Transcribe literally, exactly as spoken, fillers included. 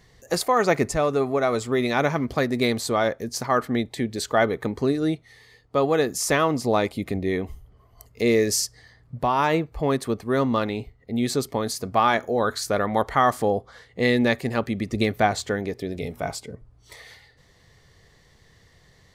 As far as I could tell, though, what I was reading, I haven't played the game, so I, it's hard for me to describe it completely. But what it sounds like you can do is buy points with real money and use those points to buy orcs that are more powerful and that can help you beat the game faster and get through the game faster.